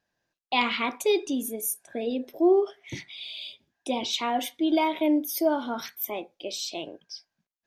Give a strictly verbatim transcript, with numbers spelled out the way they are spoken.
Er hatte dieses Drehbuch der Schauspielerin zur Hochzeit geschenkt.